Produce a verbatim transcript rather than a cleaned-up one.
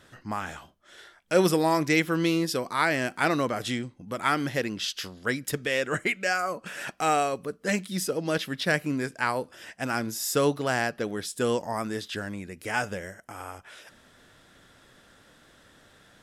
mile. It was a long day for me, so I I don't know about you, but I'm heading straight to bed right now. Uh, but thank you so much for checking this out, and I'm so glad that we're still on this journey together. Uh,